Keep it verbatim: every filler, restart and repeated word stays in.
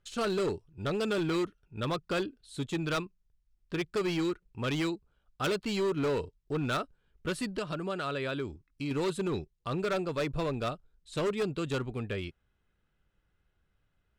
రాష్ట్రాల్లో నంగనల్లూరు, నమక్కల్, సుచింద్రం, త్రిక్కవియూర్ మరియు అలతియూర్ లో ఉన్న ప్రసిద్ధ హనుమాన్ ఆలయాలు ఈ రోజును అంగరంగ వైభవంగా, శౌర్యంతో జరుపుకుంటాయి.